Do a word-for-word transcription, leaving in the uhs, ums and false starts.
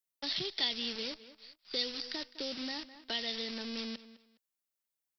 En el lenguaje caribe se usa turna para denominar